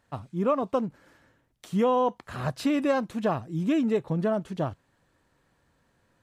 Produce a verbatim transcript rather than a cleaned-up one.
이런 어떤 기업 가치에 대한 투자, 이게 이제 건전한 투자.